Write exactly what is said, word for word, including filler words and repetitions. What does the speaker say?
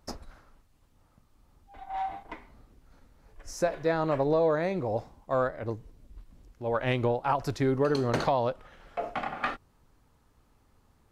set down at a lower angle, or at a lower angle, altitude, whatever you want to call it.